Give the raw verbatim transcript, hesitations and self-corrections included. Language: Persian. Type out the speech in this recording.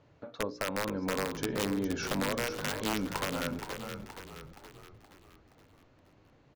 تا زمان مراجعه شما را تعیین کنند.